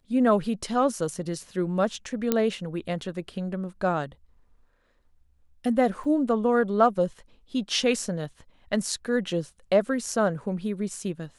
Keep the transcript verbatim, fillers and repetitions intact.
You know, he tells us it is through much tribulation we enter the kingdom of God, and that whom the Lord loveth he chasteneth, and scourgeth every son whom he receiveth.